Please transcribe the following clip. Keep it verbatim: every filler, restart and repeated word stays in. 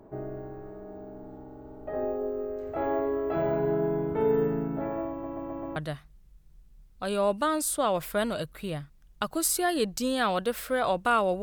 Ada. Oyo oba nso a wɔfrɛ no Akua. Akosua yɛ din a wɔde frɛ ɔba a